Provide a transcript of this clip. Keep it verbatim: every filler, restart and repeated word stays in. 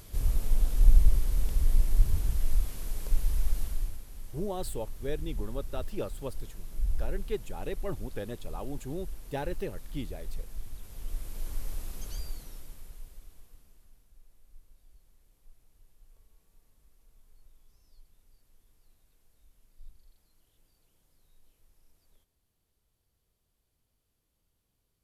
હું આ સોફ્ટવેરની ગુણવત્તાથી અસ્વસ્થ છું કારણ કે જ્યારે પણ હું તેને ચલાવું છું ત્યારે તે અટકી જાય છે.